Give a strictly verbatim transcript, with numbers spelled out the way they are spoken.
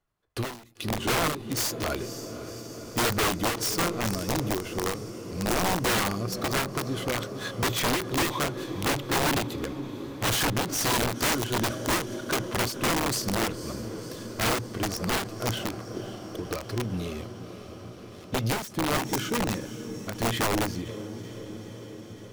твои кинжалы из стали, и обойдется она недешево. Ну да, сказал падишах, да чего плохо быть повелителем. Ошибиться ему так же легко, как простому смертному, а вот признать ошибку куда труднее. Единственное утешение, отвечал визирь,